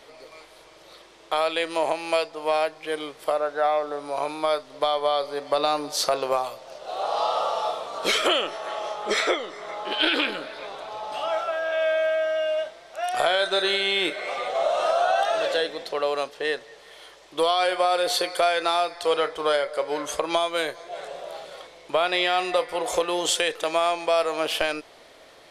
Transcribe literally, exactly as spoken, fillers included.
आले मोहम्मद वाजिल फरजाउल मोहम्मद बावाज़ बुलंद सलवात। हैदरी बचाई को थोड़ा और फिर दुआए बारे से कायनात थोड़ा टुराया कबूल फरमावे। बानियान दा पुरखलूस तमाम बार मशैन